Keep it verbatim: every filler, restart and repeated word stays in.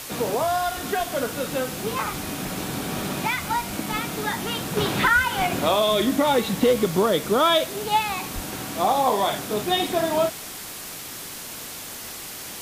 There's a lot of jumping assistance. Yeah. That was, that's what makes me tired. Oh, you probably should take a break, right? Yeah. All right. So thanks, everyone.